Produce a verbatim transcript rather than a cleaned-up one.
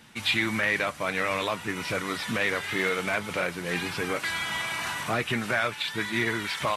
You made up on your own. A lot of people said it was made up for you at an advertising agency, but I can vouch that you spot